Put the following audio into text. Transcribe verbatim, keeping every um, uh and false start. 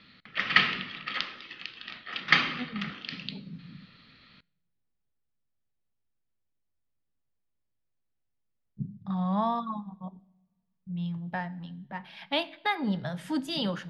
哦，明白明白。哎，那你们附近有什